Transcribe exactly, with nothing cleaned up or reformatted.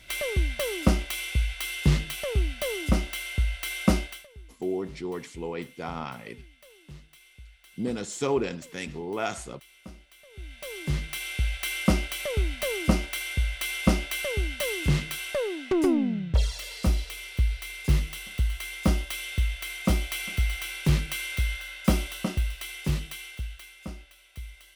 Before George Floyd died, Minnesotans think less of.